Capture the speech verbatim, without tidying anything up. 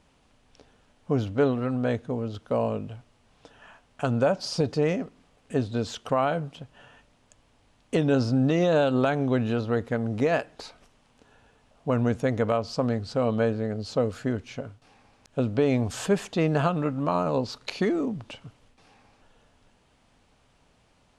whose builder and maker was God. And that city is described in as near language as we can get when we think about something so amazing and so future, as being fifteen hundred miles cubed.